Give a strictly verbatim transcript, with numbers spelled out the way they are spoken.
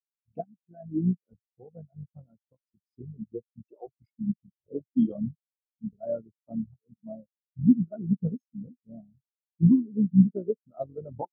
Ganz kleine Jungs als Torwart angefangen, als noch siebzehn und jetzt sind sie aufgestiegen zum Profion in Dreier gespannt hat uns mal die guten kleinen Gitarristen, ne? Ja. Die sind übrigens Gitarristen, also wenn ihr Bock